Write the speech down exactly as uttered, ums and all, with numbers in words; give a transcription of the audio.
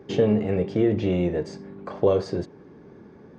In the key of G that's closest